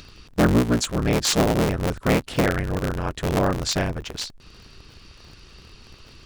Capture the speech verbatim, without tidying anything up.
Their movements were made slowly and with great care in order not to alarm the savages.